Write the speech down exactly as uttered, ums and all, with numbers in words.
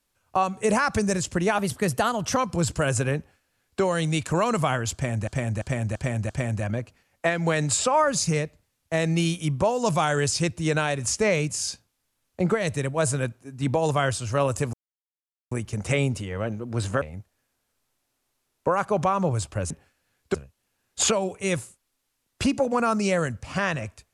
Um, it happened that it's pretty obvious because Donald Trump was president during the coronavirus pande- pande- pande- pande- pandemic. And when SARS hit and the Ebola virus hit the United States, and granted, it wasn't a, the Ebola virus was relatively contained here and was very, Barack Obama was president. So if people went on the air and panicked